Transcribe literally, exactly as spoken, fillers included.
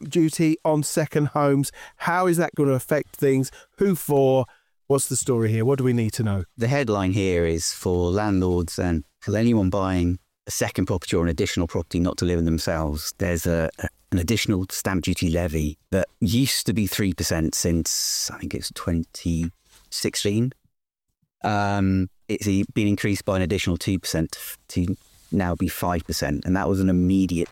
duty on second homes. How is that going to affect things? Who for? What's the story here? What do we need to know? The headline here is for landlords and for anyone buying a second property or an additional property not to live in themselves. There's a, a an additional stamp duty levy that used to be three percent since, I think it's twenty sixteen. Um, it's been increased by an additional two percent to now be five percent. And that was an immediate